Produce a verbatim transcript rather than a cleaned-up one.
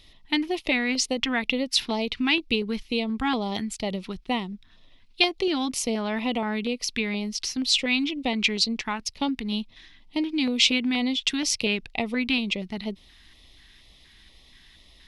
and the fairies that directed its flight might be with the umbrella instead of with them. Yet the old sailor had already experienced some strange adventures in Trot's company, and knew she had managed to escape every danger that had